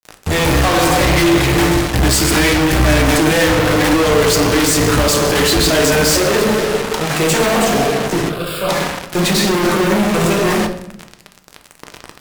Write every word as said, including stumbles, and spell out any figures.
And college this is name, and today we're going to go over some basic CrossFit exercises. Okay, don't you see the recording of the room?